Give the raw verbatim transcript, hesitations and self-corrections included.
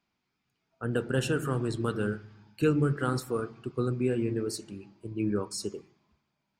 Under pressure from his mother, Kilmer transferred to Columbia University in New York City.